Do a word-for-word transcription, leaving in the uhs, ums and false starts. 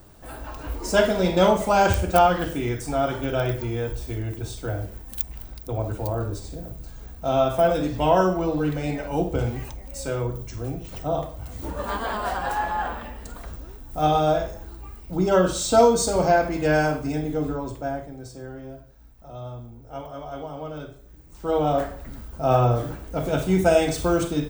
Secondly, no flash photography. It's not a good idea to distract the wonderful artists here. Uh, finally, the bar will remain open, so drink up. Uh, we are so, so happy to have the Indigo Girls back in this area. Um, I, I, I want to throw out uh, a, a few thanks. First, it,